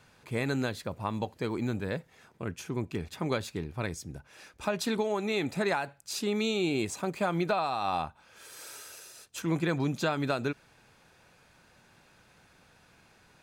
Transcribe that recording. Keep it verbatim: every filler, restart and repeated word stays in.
개는 날씨가 반복되고 있는데 오늘 출근길 참고하시길 바라겠습니다. 팔칠공오 님, 테리 아침이 상쾌합니다. 출근길에 문자합니다. 늘